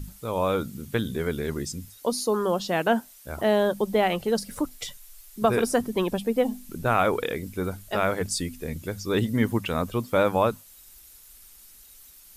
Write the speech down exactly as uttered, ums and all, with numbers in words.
Det var veldig, veldig recent. Og så nå skjer det. Ja. Eh, og det er egentlig ganske fort. Bare det, for å sette ting i perspektiv. Det er jo egentlig det. Det er jo helt sykt egentlig. Så det gikk mye fortere enn jeg trodde, for jeg var